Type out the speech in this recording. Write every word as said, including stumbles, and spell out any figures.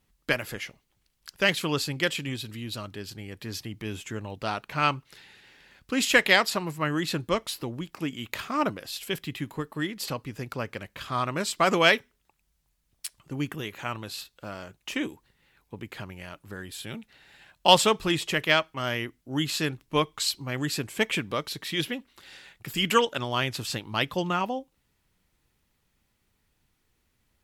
beneficial. Thanks for listening. Get your news and views on Disney at disney biz journal dot com. Please check out some of my recent books, The Weekly Economist, fifty-two quick reads to help you think like an economist. By the way, The Weekly Economist uh, two will be coming out very soon. Also, please check out my recent books, my recent fiction books, excuse me, Cathedral, an Alliance of Saint Michael novel,